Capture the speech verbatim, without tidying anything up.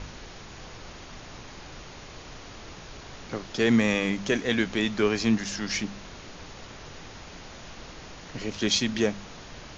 Ok, mais quel est le pays d'origine du sushi? Réfléchis bien.